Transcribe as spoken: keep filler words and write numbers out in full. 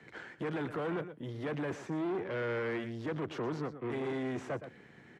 Il y a de l'alcool, il y a de la C, euh, il y a d'autres choses, et ça